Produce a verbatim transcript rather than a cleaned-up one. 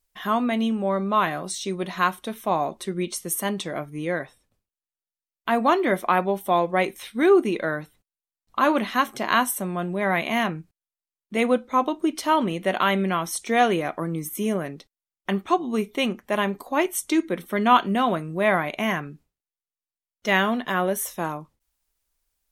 how many more miles she would have to fall to reach the center of the earth. I wonder if I will fall right through the earth. I would have to ask someone where I am. They would probably tell me that I'm in Australia or New Zealand, and probably think that I'm quite stupid for not knowing where I am. Down Alice fell.